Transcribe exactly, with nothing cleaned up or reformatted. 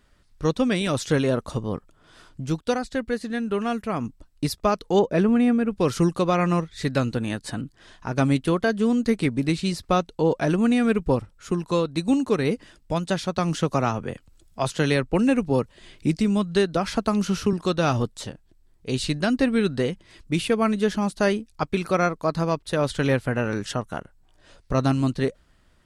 প্রথমেই অস্ট্রেলিয়ার খবর। যুক্তরাষ্ট্রের প্রেসিডেন্ট ডোনাল্ড ট্রাম্প ইস্পাত ও অ্যালুমিনিয়ামের উপর শুল্ক বাড়ানোর সিদ্ধান্ত নিয়েছেন। আগামী চৌঠা জুন থেকে বিদেশি ইস্পাত ও অ্যালুমিনিয়ামের উপর শুল্ক দ্বিগুণ করে পঞ্চাশ শতাংশ করা হবে। অস্ট্রেলিয়ার পণ্যের উপর ইতিমধ্যে দশ শতাংশ শুল্ক দেওয়া হচ্ছে। এই সিদ্ধান্তের বিরুদ্ধে বিশ্ব বাণিজ্য সংস্থায় আপিল করার কথা ভাবছে অস্ট্রেলিয়ার ফেডারেল সরকার। প্রধানমন্ত্রী